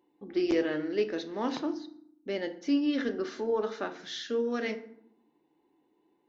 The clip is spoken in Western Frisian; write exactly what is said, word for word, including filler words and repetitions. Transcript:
Dieren lykas as mossels binne tige gefoelich foar fersuoring.